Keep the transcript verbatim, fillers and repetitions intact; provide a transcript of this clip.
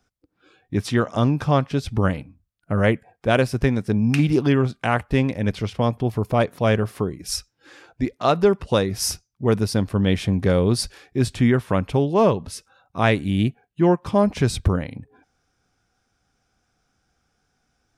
It's your unconscious brain, all right? That is the thing that's immediately acting, and it's responsible for fight, flight, or freeze. The other place where this information goes is to your frontal lobes, that is your conscious brain.